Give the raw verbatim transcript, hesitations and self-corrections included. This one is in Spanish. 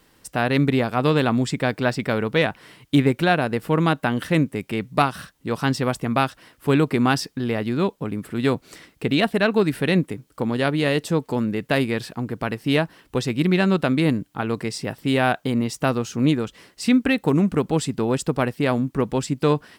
estar embriagado de la música clásica europea, y declara de forma tangente que Bach, Johann Sebastian Bach, fue lo que más le ayudó o le influyó. Quería hacer algo diferente, como ya había hecho con The Tigers, aunque parecía pues seguir mirando también a lo que se hacía en Estados Unidos, siempre con un propósito, o esto parecía un propósito